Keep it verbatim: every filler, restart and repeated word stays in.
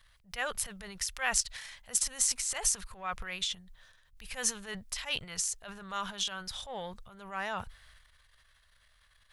Doubts have been expressed as to the success of cooperation because of the tightness of the Mahajans' hold on the Ryot.